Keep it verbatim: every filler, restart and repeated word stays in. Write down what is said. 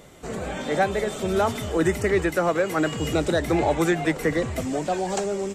এখান থেকে শুনলাম ওই দিক থেকে যেতে হবে, মানে ভূতনাথের একদম অপোজিট দিক থেকে। মোটা মহাদেবের মন্দির